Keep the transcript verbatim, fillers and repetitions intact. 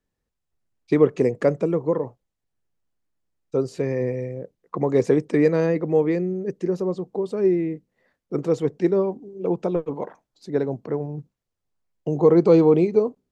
Sí, porque le encantan los gorros. Entonces, como que se viste bien ahí, como bien estilosa para sus cosas y dentro de su estilo le gustan los gorros. Así que le compré un, un gorrito ahí bonito.